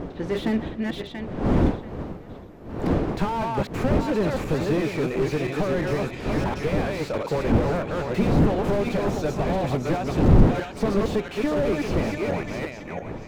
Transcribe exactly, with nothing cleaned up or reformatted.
Position, position. Todd, the president's position is encouraging, yes, according to her, peaceful protests at the halls of justice from a security standpoint.